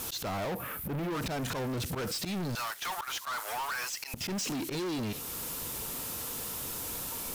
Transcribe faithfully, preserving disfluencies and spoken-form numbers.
style. The New York Times columnist Bret Stephens in October described Warner as intensely alienating.